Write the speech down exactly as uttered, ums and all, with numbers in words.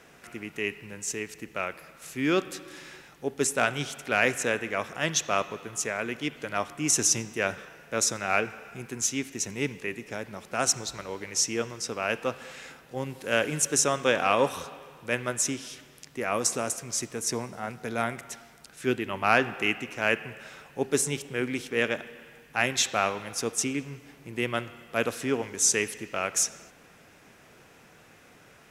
Aktivitäten den Safety Bug führt, ob es da nicht gleichzeitig auch Einsparpotenziale gibt, denn auch diese sind ja personalintensiv, diese Nebentätigkeiten, auch das muss man organisieren und so weiter. Und äh, insbesondere auch, wenn man sich die Auslastungssituation anbelangt für die normalen Tätigkeiten, ob es nicht möglich wäre, Einsparungen zu erzielen, indem man bei der Führung des Safety Bugs